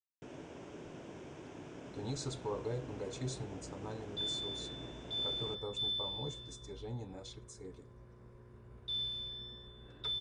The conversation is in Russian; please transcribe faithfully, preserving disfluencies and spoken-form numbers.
Тунис располагает многочисленными национальными ресурсами, которые должны помочь в достижении наших целей.